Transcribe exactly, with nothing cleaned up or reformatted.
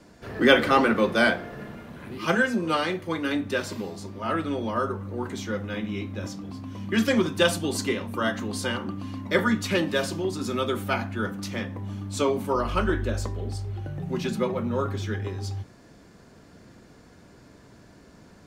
We got a comment about that. one oh nine point nine decibels, louder than a large orchestra of ninety-eight decibels. Here's the thing with the decibel scale for actual sound. Every ten decibels is another factor of ten. So for one hundred decibels, which is about what an orchestra is,